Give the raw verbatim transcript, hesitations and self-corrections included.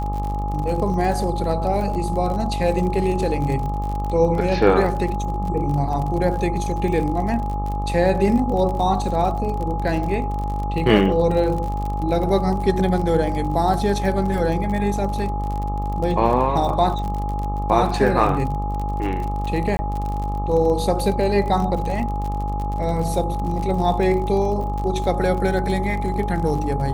देखो मैं सोच रहा था इस बार ना छह दिन के लिए चलेंगे, तो मैं अच्छा। पूरे हफ्ते की छुट्टी ले लूंगा। हाँ पूरे हफ्ते की छुट्टी ले लूंगा मैं। छह दिन और पांच रात रुक के आएंगे। ठीक है। हम्म। और लगभग हम कितने बंदे हो जाएंगे, पाँच या छह बंदे हो जाएंगे मेरे हिसाब से भाई। हाँ हाँ। पाँच, पाँच पाँच छः, छह हो हाँ। जाएंगे। हम्म। ठीक है। तो सबसे पहले एक काम करते हैं, अ, सब मतलब वहाँ पे एक तो कुछ कपड़े वपड़े रख लेंगे क्योंकि ठंड होती है भाई।